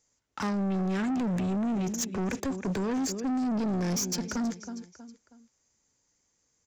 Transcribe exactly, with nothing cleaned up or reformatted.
А у меня любимый вид спорта художественная гимнастика.